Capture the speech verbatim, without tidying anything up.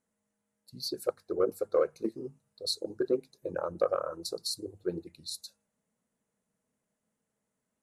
Diese Faktoren verdeutlichen, dass unbedingt ein anderer Ansatz notwendig ist.